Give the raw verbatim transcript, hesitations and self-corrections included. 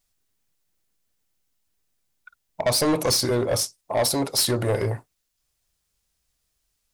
عاصمة أسي... أس... عاصمة أثيوبيا إيه؟